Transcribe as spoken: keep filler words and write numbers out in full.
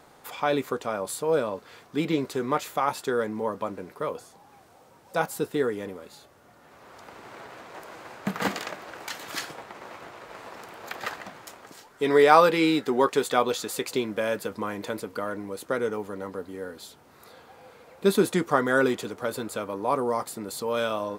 highly fertile soil, leading to much faster and more abundant growth. That's the theory anyways. In reality, the work to establish the sixteen beds of my intensive garden was spread out over a number of years. This was due primarily to the presence of a lot of rocks in the soil